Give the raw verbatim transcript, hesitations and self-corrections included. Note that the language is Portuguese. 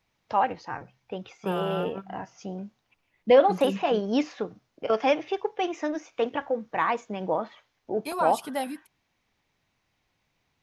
sabe? Tem que ser ah. assim. Daí eu não Entendi. sei se é isso. Eu até fico pensando se tem pra comprar esse negócio. O eu pó. acho que deve ter.